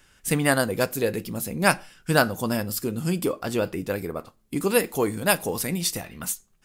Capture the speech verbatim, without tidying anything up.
セミナーなんでがっつりはできませんが、普段のこの辺のスクールの雰囲気を味わっていただければということで、こういう風な構成にしてあります。